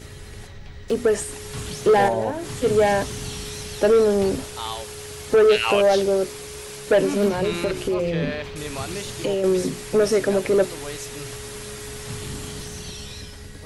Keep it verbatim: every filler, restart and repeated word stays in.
Y pues la oh. verdad sería también un proyecto Ouch. algo personal mm-hmm. porque okay. nee, Mann, eh, no sé, como que lo